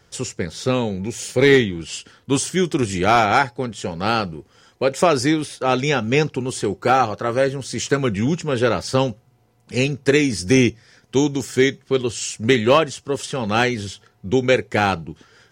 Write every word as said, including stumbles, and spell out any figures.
suspensão, dos freios, dos filtros de ar, ar-condicionado. Pode fazer o alinhamento no seu carro através de um sistema de última geração em três D, tudo feito pelos melhores profissionais do mercado.